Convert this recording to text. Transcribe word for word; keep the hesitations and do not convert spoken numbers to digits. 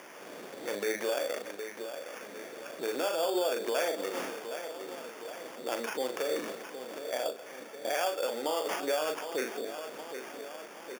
and they're glad. There's not a whole lot of gladness. I'm just going to tell you, out, out amongst God's people,